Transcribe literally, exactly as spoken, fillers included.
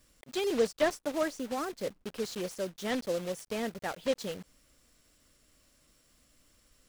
Jenny was just the horse he wanted, because she is so gentle and will stand without hitching.